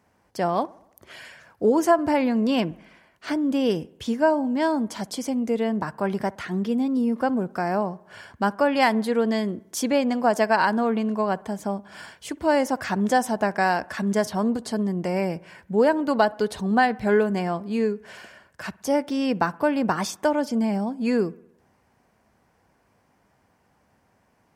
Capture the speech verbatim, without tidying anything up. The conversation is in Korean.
오삼팔육 님, 한디, 비가 오면 자취생들은 막걸리가 당기는 이유가 뭘까요? 막걸리 안주로는 집에 있는 과자가 안 어울리는 것 같아서 슈퍼에서 감자 사다가 감자전 부쳤는데 모양도 맛도 정말 별로네요. 유, 갑자기 막걸리 맛이 떨어지네요. 유.